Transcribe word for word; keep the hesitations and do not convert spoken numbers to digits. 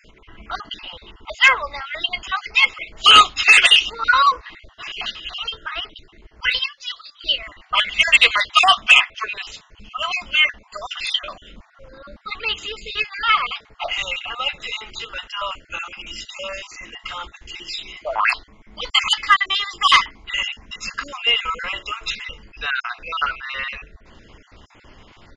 Okay, a girl will never even tell the difference. Little Timmy! Hello? Hey, Mike. What are you doing here? I'm here to get my dog back from this little weird dog show. Uh, what makes you say that? Hey, I like to enter my dog bounties toys in the competition. What the heck kind of name is that? Hey, it's a cool name, alright? Don't you? Nah, nah, man.